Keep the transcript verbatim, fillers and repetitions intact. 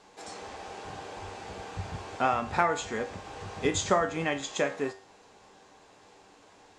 um, power strip. It's charging. I just checked this.